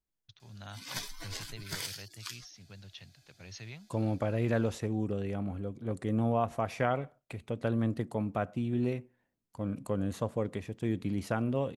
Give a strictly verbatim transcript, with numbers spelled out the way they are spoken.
Una camiseta de video R T X cincuenta ochenta, ¿te parece bien? Como para ir a lo seguro, digamos, lo, lo que no va a fallar, que es totalmente compatible con, con el software que yo estoy utilizando